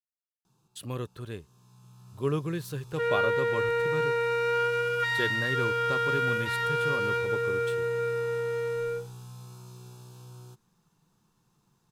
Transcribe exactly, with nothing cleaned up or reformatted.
ଗ୍ରୀଷ୍ମ ଋତୁରେ ଗୁଳୁଗୁଳି ସହିତ ପାରଦ ବଢ଼ୁଥିବାରୁ ଚେନ୍ନାଇର ଉତ୍ତାପରେ ମୁଁ ନିସ୍ତେଜ ଅନୁଭବ କରୁଛି।